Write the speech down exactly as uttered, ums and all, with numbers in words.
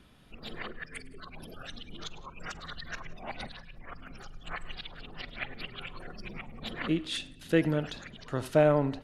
Each figment profound